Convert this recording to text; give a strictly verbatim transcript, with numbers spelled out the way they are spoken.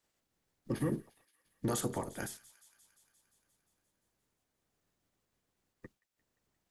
Ujú. No soportas.